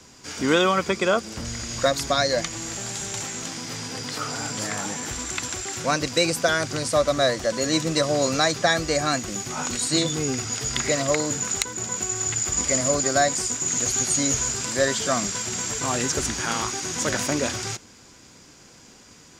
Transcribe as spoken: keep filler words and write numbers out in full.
You really want to pick it up? Crab spider. Yeah, one of the biggest tarantulas in South America. They live in the hole. Nighttime they hunting. You see? You can hold. You can hold the legs just to see. Very strong. Oh, he's got some power. It's like a finger.